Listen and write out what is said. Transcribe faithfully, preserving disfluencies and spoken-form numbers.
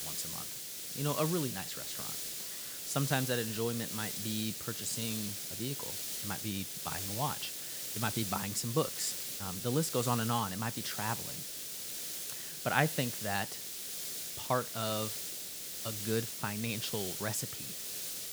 once a month. You know, a really nice restaurant. Sometimes that enjoyment might be purchasing a vehicle. It might be buying a watch. It might be buying some books. Um, the list goes on and on. It might be traveling. But I think that part of a good financial recipe